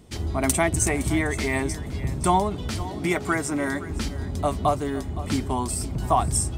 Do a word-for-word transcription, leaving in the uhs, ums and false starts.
What I'm trying to say here is don't be a prisoner of other people's thoughts.